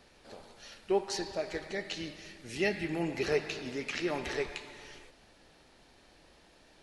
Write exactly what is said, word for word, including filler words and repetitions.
Donc c'est quelqu'un qui vient du monde grec, il écrit en grec.